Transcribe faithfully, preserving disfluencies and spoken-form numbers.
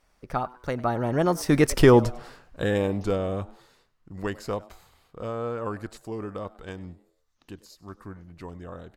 the cop played by Ryan Reynolds, who gets killed and uh, wakes up uh, or gets floated up and gets recruited to join the R I